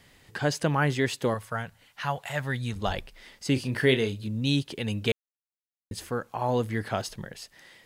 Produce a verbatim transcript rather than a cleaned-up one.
Customize your storefront however you like, so you can create a unique and engaging experience for all of your customers.